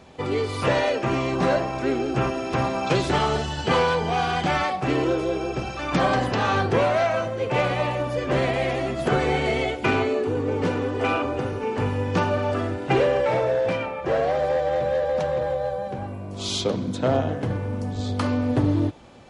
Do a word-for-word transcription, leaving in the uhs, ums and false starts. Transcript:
You say we were through. Just don't know what I'd do, 'cause my world begins and ends with you. Sometimes